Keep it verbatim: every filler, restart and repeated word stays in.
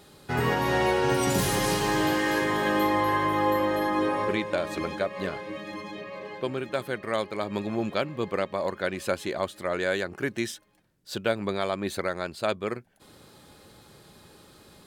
Berita selengkapnya. Pemerintah federal telah mengumumkan beberapa organisasi Australia yang kritis sedang mengalami serangan cyber